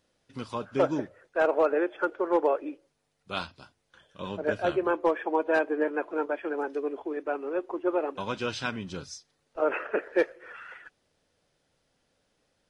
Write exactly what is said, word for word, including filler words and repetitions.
میخواد بگو. در قالب چند تا رباعی. به به. آقا اگه من با شما درد دل نکنم و شنوندگان خوب برنامه کجا برم؟ آقا جاش همینجاست.